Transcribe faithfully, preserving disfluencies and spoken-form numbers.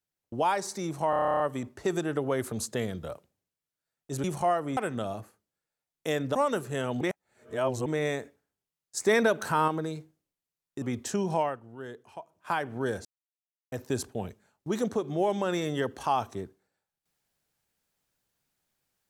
why Steve Harvey pivoted away from stand-up. Is Steve Harvey not enough, and in front of him, I was a man, stand-up comedy, it'd be too hard, high risk at this point. We can put more money in your pocket